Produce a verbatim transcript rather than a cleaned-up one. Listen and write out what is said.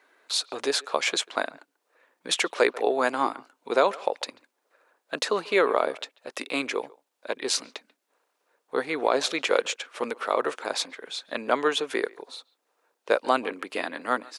of this cautious plan, Mister Claypole went on, without halting, until he arrived at the Angel at Islington, where he wisely judged from the crowd of passengers and numbers of vehicles that London began in earnest.